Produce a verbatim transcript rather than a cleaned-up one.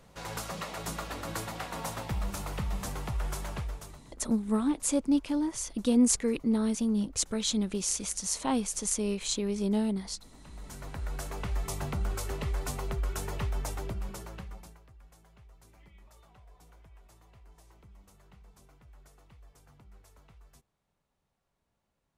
"It's all right," said Nicholas, again scrutinising the expression of his sister's face to see if she was in earnest.